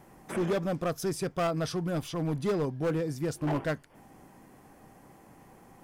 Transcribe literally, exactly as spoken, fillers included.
В судебном процессе по нашумевшему делу, более известному как